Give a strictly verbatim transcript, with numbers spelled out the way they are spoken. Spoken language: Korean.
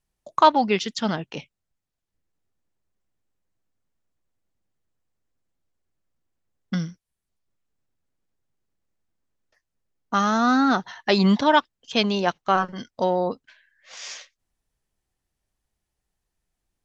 꼭 가보길 추천할게. 응. 아, 아, 인터라켄이 약간, 어,